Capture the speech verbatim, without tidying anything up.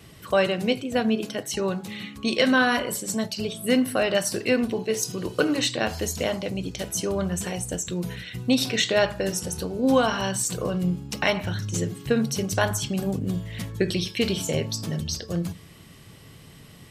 Freude mit dieser Meditation. Wie immer ist es natürlich sinnvoll, dass du irgendwo bist, wo du ungestört bist während der Meditation. Das heißt, dass du nicht gestört bist, dass du Ruhe hast und einfach diese fünfzehn, zwanzig Minuten wirklich für dich selbst nimmst. Und